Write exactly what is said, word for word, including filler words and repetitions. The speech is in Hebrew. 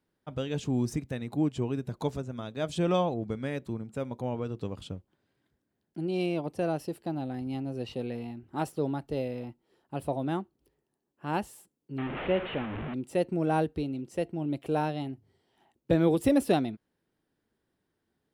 ברגע שהוא השיג את הניקוד, שהוא הוריד את הקוף הזה מהגב שלו, הוא באמת, הוא נמצא במקום הרבה יותר טוב עכשיו. אני רוצה להוסיף כאן על העניין הזה של האס לעומת אלפה רומאו. האס נמצאת שם, נמצאת מול אלפין, נמצאת מול מקלרן, במרוצים מסוימים.